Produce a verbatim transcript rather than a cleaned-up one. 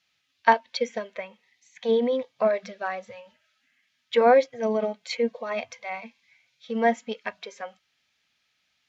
Up to something, scheming or devising. George is a little too quiet today. He must be up to something.